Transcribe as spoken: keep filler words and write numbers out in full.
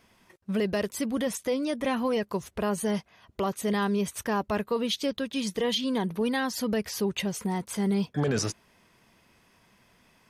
V Liberci bude stejně draho jako v Praze. Placená městská parkoviště totiž zdraží na dvojnásobek současné ceny.